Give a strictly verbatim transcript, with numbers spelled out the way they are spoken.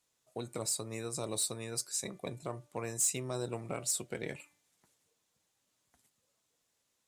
ultrasonidos a los sonidos que se encuentran por encima del umbral superior.